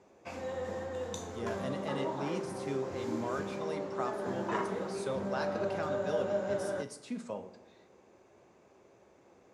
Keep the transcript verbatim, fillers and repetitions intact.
Yeah, and, and it leads to a marginally profitable business. So lack of accountability, it's it's twofold.